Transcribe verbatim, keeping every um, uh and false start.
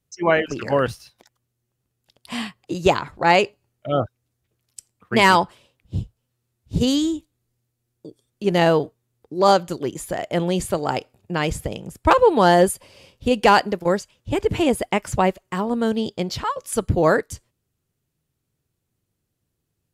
See why he's divorced. Yeah, right? Uh, now, he, you know, loved Lisa, and Lisa liked nice things. Problem was, he had gotten divorced. He had to pay his ex-wife alimony and child support.